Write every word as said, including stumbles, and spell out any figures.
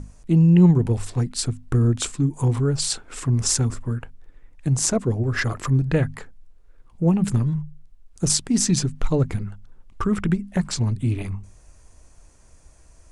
Innumerable flights of birds flew over us from the southward, and several were shot from the deck. One of them, a species of pelican, proved to be excellent eating.